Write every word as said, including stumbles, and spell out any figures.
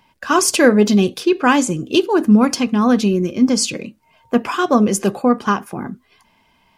Costs to originate keep rising even with more technology in the industry. The problem is the core platform.